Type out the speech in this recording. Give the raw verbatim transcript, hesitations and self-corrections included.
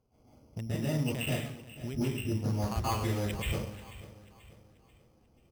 And then we'll check which is the more popular approach.